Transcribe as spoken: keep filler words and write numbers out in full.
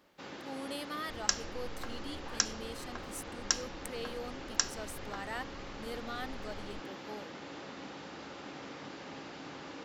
पुणेमा रहेको three D animation studio crayon पिक्चर्सद्वारा निर्माण गरिएको हो।